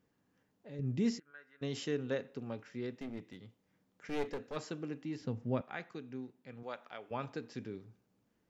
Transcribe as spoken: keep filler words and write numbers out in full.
And this imagination led to my creativity, created possibilities of what I could do and what I wanted to do.